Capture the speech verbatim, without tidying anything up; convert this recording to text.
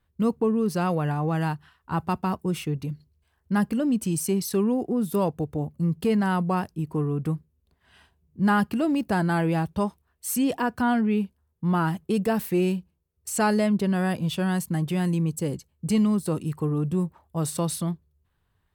n'okporo ụzọ awara awara Apapa Oshodi na kilomita ise soro ụzọ ọpụpụ nke na-agba Ikorodu, na kilomita narị atọ si aka nri ma ị gafee Salem General Insurance Nigeria Limited dị n'ụzọ Ikorodu Ososun.